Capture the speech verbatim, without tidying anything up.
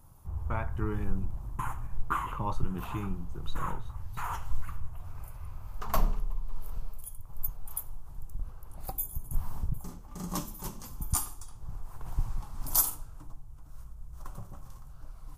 factor in the cost of the machines themselves.